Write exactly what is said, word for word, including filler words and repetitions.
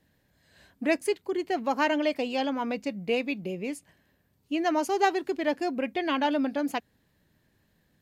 Brexit குறித்த விவகாரங்களை கையாளும் அமைச்சர் டேவிட் டேவிஸ், இந்த மசோதாவிற்கு பிறகு பிரிட்டன் நாடாளுமன்றம்